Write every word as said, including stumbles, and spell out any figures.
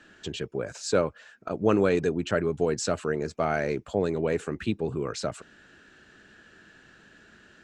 relationship with. So uh, one way that we try to avoid suffering is by pulling away from people who are suffering.